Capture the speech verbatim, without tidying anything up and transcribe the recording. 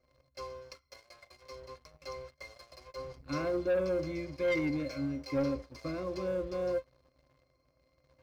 I love you, baby. I got a profound love.